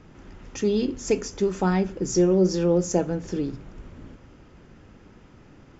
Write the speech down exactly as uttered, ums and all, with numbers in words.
three six two five zero zero seven three